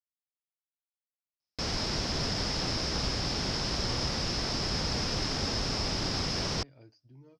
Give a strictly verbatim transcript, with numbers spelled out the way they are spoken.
als Dünger